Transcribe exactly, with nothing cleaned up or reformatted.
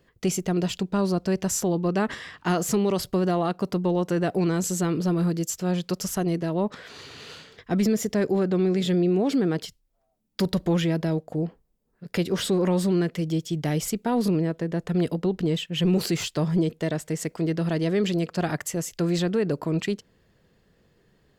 ty si tam dáš tú pauzu a to je tá sloboda. A som mu rozpovedala, ako to bolo teda u nás za, za môjho detstva, že toto sa nedalo. Aby sme si to aj uvedomili, že my môžeme mať túto požiadavku. Keď už sú rozumné tie deti, daj si pauzu, mňa teda tam neoblbneš, že musíš to hneď teraz tej sekunde dohrať. Ja viem, že niektorá akcia si to vyžaduje dokončiť.